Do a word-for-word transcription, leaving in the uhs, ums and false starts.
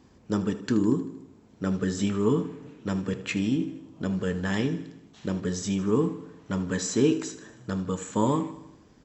number two, number zero, number three, number nine, number zero, number six, number four,